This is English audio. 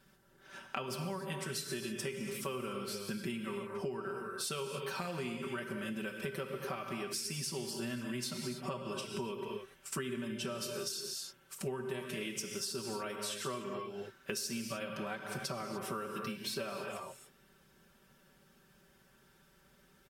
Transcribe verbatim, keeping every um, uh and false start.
I was more interested in taking photos than being a reporter, so a colleague recommended I pick up a copy of Cecil's then recently published book, Freedom and Justice, Four Decades of the Civil Rights Struggle, as seen by a black photographer of the Deep South.